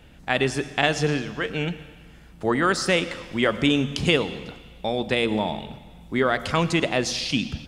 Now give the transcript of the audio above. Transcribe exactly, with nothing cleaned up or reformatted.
As it is written, for your sake we are being killed all day long. We are accounted as sheep